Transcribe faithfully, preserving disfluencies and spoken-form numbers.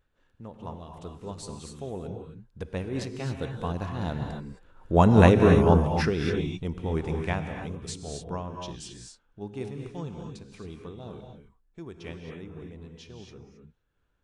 Not long after the blossoms have fallen, the berries are gathered by the hand. One labouring on the tree, employed in gathering the small branches, will give employment to three below, who are generally women and children.